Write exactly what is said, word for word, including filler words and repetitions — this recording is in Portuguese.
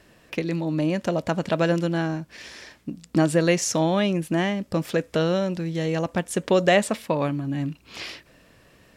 Naquele momento, ela estava trabalhando na, nas eleições, né, panfletando, e aí ela participou dessa forma, né.